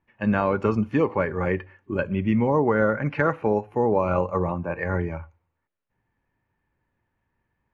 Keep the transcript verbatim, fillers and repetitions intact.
And now it doesn't feel quite right. Let me be more aware and careful for a while around that area.